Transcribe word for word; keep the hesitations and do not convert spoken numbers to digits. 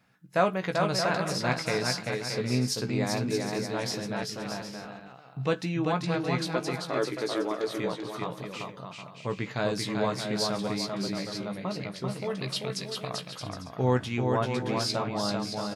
That would make a ton of sense. In that case, the means to the end is nicely met. But do you want to have the expensive car because you want to feel accomplished? Or because you want to be somebody who makes enough money to afford an expensive car? Or do you want to be someone